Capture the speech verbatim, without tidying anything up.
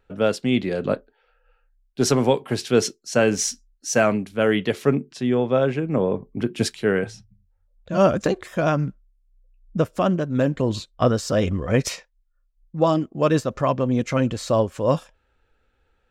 adverse media. Like, does some of what Christopher says sound very different to your version, or I'm just curious? Uh, I think um, the fundamentals are the same, right? One, what is the problem you're trying to solve for?